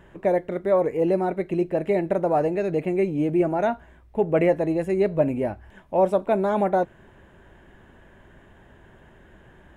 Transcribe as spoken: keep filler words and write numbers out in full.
Character पे और L M R पे क्लिक करके एंटर दबा देंगे तो देखेंगे ये भी हमारा खूब बढ़िया तरीके से ये बन गया। और सबका नाम हटा